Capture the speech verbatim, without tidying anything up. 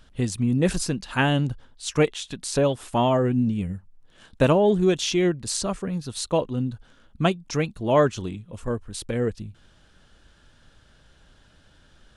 His munificent hand stretched itself far and near, that all who had shared the sufferings of Scotland might drink largely of her prosperity.